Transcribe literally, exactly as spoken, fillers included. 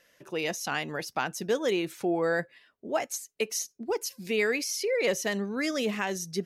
assign responsibility for what's ex- what's very serious and really has